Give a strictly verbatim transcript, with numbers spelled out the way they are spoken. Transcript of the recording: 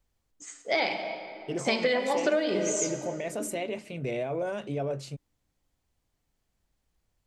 É, Ele sempre começa a demonstrou série, ele, ele isso. começa a série afim dela e ela tinha